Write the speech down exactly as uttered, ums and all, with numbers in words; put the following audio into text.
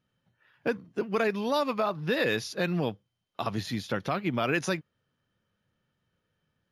What I love about this, and we'll obviously start talking about it, it's like